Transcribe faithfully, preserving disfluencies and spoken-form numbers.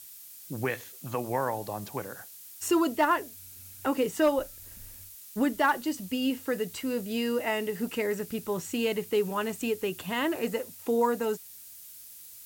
with the world on Twitter. So would that, okay, so would that just be for the two of you, and who cares if people see it? If they want to see it, they can? Or is it for those